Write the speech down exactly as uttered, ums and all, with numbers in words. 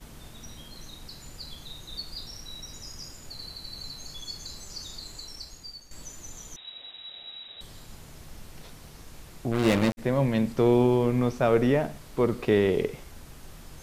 Uy, en este momento no sabría porque